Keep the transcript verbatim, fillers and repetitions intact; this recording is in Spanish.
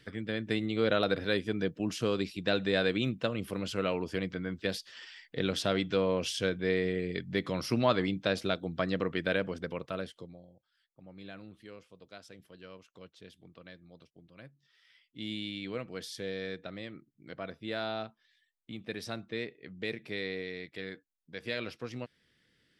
Recientemente, Íñigo, era la tercera edición de Pulso Digital de Adevinta, un informe sobre la evolución y tendencias en los hábitos de, de consumo. Adevinta es la compañía propietaria pues, de portales como, como Mil Anuncios, Fotocasa, Infojobs, Coches punto net, Motos punto net. Y bueno, pues eh, también me parecía interesante ver que, que decía que en los próximos